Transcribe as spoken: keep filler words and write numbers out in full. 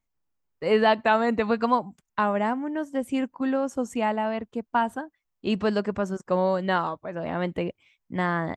Exactamente, fue como, abrámonos de círculo social a ver qué pasa. Y pues lo que pasó es como, no, pues obviamente nada,